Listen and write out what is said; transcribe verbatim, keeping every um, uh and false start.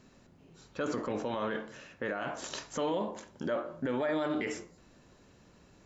Just to confirm ah wait wait ah so the the white one is